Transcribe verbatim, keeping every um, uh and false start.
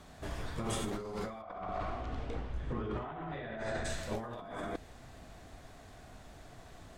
What's the will of God for the time past of our life?